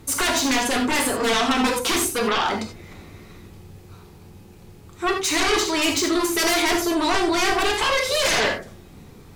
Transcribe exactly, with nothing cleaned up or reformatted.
scratching herself presently on her must kiss the rod. How churlishly should Lucilla have so knowingly I would have had her here!